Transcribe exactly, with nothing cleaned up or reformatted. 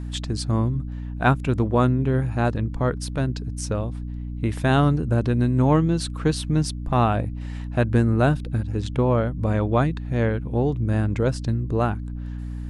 reached his home, after the wonder had in part spent itself, he found that an enormous Christmas pie had been left at his door by a white-haired old man dressed in black.